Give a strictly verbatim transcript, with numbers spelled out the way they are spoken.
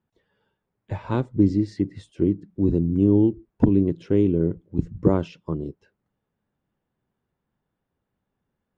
A half busy city street with a mule pulling a trailer with brush on it.